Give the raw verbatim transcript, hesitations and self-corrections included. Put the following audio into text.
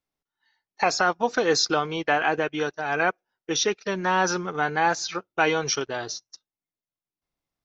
تصوف اسلامی در ادبیات عرب به شکل نظم و نثر بیان شده است.